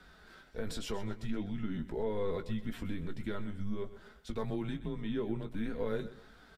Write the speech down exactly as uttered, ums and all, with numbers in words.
af en sæson, at de har udløb, og, og de ikke vil forlænge, og de gerne vil videre. Så der må ligge noget mere under det, og alt